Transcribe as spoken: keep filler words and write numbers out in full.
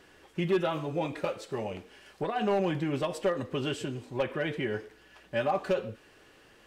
He did on the one cut scrolling. What I normally do is I'll start in a position like right here, and I'll cut